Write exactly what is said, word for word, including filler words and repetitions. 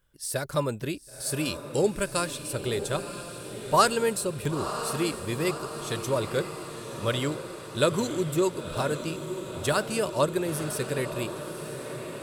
శాఖ మంత్రి శ్రీ ఓంప్రకాష్ సఖలేచా, పార్లమెంట్ సభ్యులు శ్రీ వివేక్ షెజ్వాల్కర్ మరియు లఘు ఉద్యోగ్ భారతి జాతీయ ఆర్గనైజింగ్ సెక్రటరీ